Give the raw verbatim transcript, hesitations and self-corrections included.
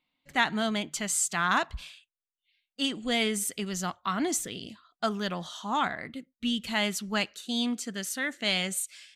that moment to stop, it was, it was honestly a little hard, because what came to the surface